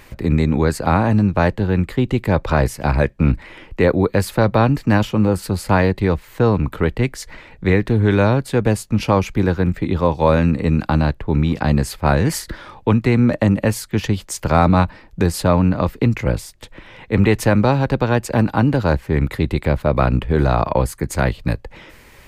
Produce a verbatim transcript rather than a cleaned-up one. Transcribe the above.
in den U S A einen weiteren Kritikerpreis erhalten. Der U S-Verband National Society of Film Critics wählte Hüller zur besten Schauspielerin für ihre Rollen in Anatomie eines Falls und dem N S-Geschichtsdrama The Zone of Interest. Im Dezember hatte bereits ein anderer Filmkritikerverband Hüller ausgezeichnet.